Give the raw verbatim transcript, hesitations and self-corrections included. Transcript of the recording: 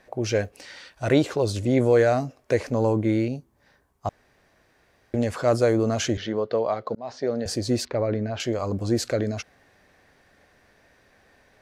že rýchlosť vývoja technológií vchádzajú do našich životov a ako masilne si získavali naši alebo získali našu